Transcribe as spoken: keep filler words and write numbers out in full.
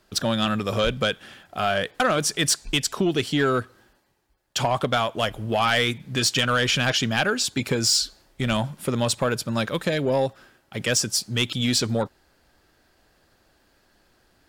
what's going on under the hood. But uh, I don't know. It's it's it's cool to hear talk about like why this generation actually matters, because, you know, for the most part, it's been like, okay, well, I guess it's making use of more